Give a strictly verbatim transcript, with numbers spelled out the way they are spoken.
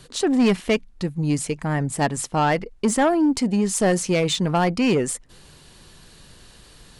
Much of the effect of music, I am satisfied, is owing to the association of ideas.